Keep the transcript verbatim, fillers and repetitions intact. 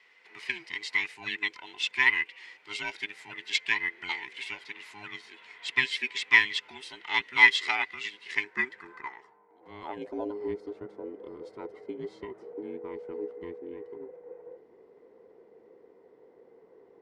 bevindt. En stel voor je bent anders scared, dan zorgt hij ervoor dat je scared blijft. Dan zorgt hij ervoor dat je specifieke spelers constant uit blijft schakelen, zodat je geen punten kunt krijgen. Uh, Arjen van Mannen heeft een soort van uh, strategie gezet die wij veel gedefinieerd hebben.